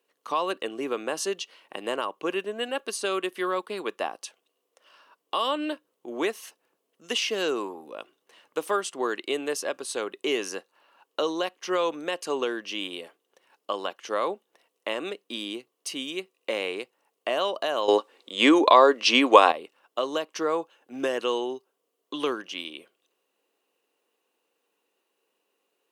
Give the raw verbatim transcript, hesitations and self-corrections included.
Call it and leave a message, and then I'll put it in an episode if you're okay with that. On with the show. The first word in this episode is electrometallurgy. Electro, M E T A L L U R G Y. Electrometallurgy.